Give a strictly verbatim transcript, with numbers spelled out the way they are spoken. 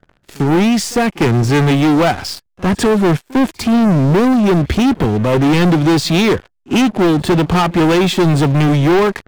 Three seconds in the U S That's over fifteen million people by the end of this year, equal to the populations of New York,